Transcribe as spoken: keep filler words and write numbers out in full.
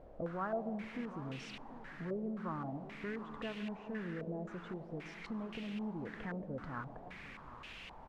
A wild enthusiast, William Vaughan urged Governor Shirley of Massachusetts to make an immediate counterattack.